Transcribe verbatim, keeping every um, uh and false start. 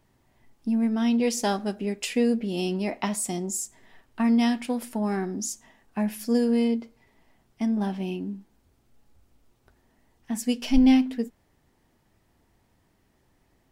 You remind yourself of your true being, your essence. Our natural forms are fluid and loving. As we connect with